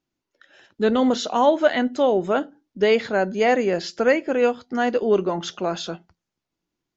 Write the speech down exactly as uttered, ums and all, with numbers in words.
De nûmers alve en tolve degradearje streekrjocht nei de oergangsklasse.